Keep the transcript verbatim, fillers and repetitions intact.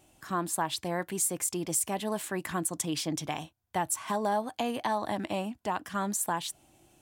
com slash therapy sixty to schedule a free consultation today. That's hello, A L M A dot com slash